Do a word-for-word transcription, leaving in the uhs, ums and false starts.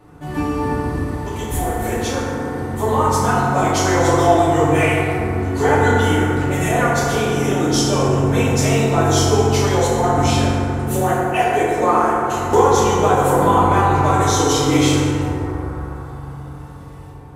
Looking for adventure? Vermont's mountain bike trails are calling your name. Grab your gear and head out to Katy Hill and Stowe, maintained by the Stowe Trails Partnership, for an epic ride, brought to you by the Vermont Mountain Bike Association.